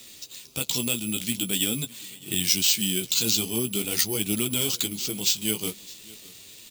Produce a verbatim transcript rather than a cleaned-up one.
patronale de notre ville de Bayonne. Et je suis très heureux de la joie et de l'honneur que nous fait Monseigneur